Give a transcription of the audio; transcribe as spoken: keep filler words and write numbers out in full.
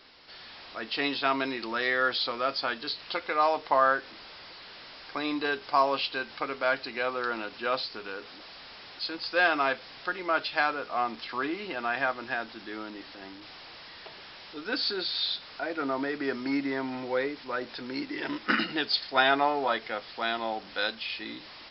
I changed how many layers, so that's how I just took it all apart, cleaned it, polished it, put it back together, and adjusted it. Since then, I've pretty much had it on three, and I haven't had to do anything. So this is, I don't know, maybe a medium weight, light to medium. It's flannel, like a flannel bed sheet.